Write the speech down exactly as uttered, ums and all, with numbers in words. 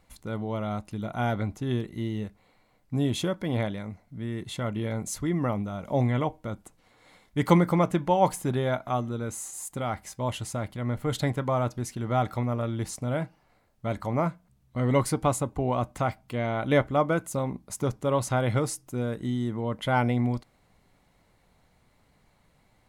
efter vårat lilla äventyr i Nyköping i helgen. Vi körde ju en swimrun där, Ångaloppet. Vi kommer komma tillbaks till det alldeles strax, var så säkra. Men först tänkte jag bara att vi skulle välkomna alla lyssnare. Välkomna! Och jag vill också passa på att tacka Löplabbet som stöttar oss här i höst i vår träning mot